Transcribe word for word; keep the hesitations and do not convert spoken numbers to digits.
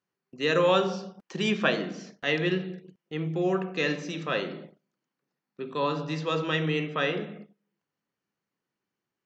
there was three files. I will import calc file because this was my main file.